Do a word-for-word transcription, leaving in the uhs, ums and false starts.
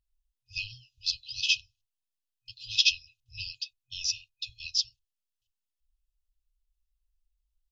There was a question. A question not easy to answer.